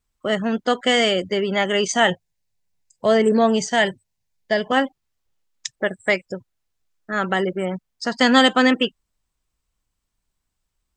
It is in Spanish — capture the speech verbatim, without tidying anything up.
Pues un toque de, de vinagre y sal, o de limón y sal, tal cual. Perfecto. Ah, vale, bien. O sea, ustedes no le ponen pico.